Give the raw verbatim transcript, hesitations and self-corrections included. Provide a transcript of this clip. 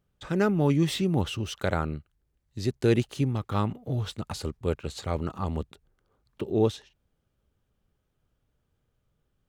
ہنا مویوٗسی محسوس کران زِ تٲریخی مقام اوس نہٕ اصل پٲٹھۍ رژھراونہٕ آمُت تہٕ اوس